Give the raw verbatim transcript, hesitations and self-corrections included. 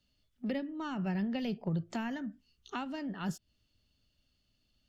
பிரம்மா வரங்களை கொடுத்தாலும் அவன் அஸ்